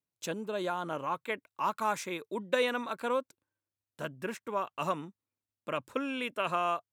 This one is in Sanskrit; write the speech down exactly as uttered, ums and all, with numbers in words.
चन्द्रयानराकेट् आकाशे उड्डयनम् अकरोत्, तद्दृष्ट्वा अहं प्रफुल्लितः।